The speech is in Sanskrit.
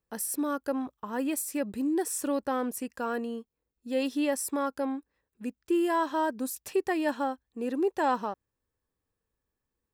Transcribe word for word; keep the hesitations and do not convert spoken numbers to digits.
अस्माकम् आयस्य भिन्नस्रोतांसि कानि, यैः अस्माकं वित्तीयाः दुःस्थितयः निर्मिताः?